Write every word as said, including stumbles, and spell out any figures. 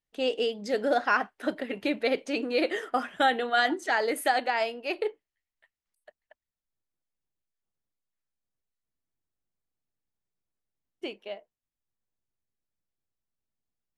के एक जगह हाथ पकड़ के बैठेंगे और हनुमान चालीसा गाएंगे। ठीक है।